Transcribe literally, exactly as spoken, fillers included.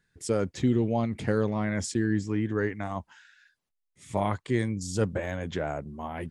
It's a two to one Carolina series lead right now. Fucking Zibanejad, my